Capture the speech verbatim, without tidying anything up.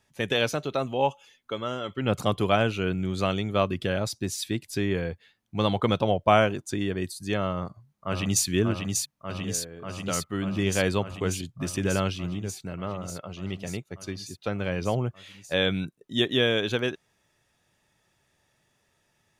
C'est intéressant tout le temps de voir comment un peu notre entourage nous enligne vers des carrières spécifiques. Tu sais, euh, moi, dans mon cas, mettons, mon père, tu sais, il avait étudié en, en ah, génie civil. Ah, génie, en génie, euh, en génie, c'est un peu une des raisons pourquoi j'ai décidé d'aller en génie, là, finalement, en, en génie mécanique. Fait que, tu sais, c'est plein de raisons. Là. Euh, y a, y a, j'avais...